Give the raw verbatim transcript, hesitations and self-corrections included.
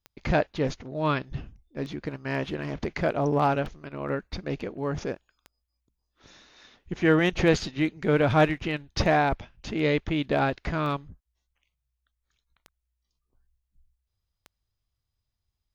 cut just one. As you can imagine, I have to cut a lot of them in order to make it worth it. If you're interested, you can go to hydrogen tap dot com